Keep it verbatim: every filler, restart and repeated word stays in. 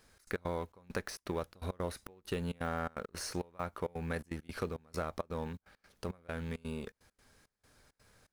kontextu a toho rozpoltenia Slovákov medzi východom a západom. To ma veľmi